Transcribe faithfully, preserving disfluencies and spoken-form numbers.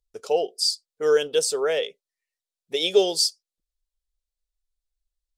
the Colts, who are in disarray. The Eagles,